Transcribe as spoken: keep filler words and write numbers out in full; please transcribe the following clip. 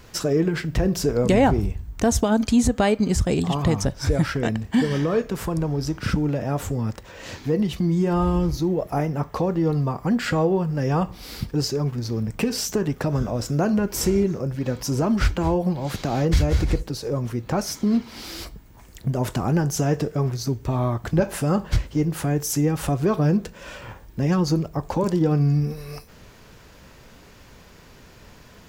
israelischen Tänze irgendwie. Ja, ja. Das waren diese beiden israelischen ah, Tänze. Sehr schön. Junge Leute von der Musikschule Erfurt. Wenn ich mir so ein Akkordeon mal anschaue, naja, das ist irgendwie so eine Kiste, die kann man auseinanderziehen und wieder zusammenstauchen. Auf der einen Seite gibt es irgendwie Tasten und auf der anderen Seite irgendwie so ein paar Knöpfe. Jedenfalls sehr verwirrend. Naja, so ein Akkordeon